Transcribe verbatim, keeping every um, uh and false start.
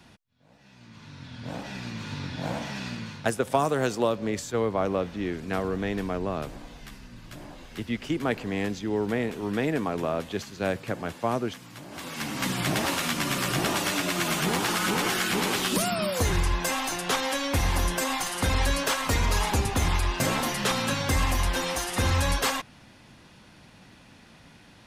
As the Father has loved me, so have I loved you. Now remain in my love. If you keep my commands, you will remain, remain in my love, just as I have kept my Father's.